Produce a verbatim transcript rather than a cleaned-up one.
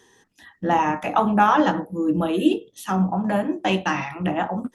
là cái ông đó là một người Mỹ, xong ông đến Tây Tạng để ông